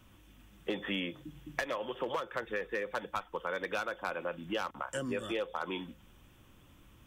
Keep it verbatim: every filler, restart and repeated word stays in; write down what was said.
nti and almost one country say find the passport and the Ghana card and the Biama yes yeah family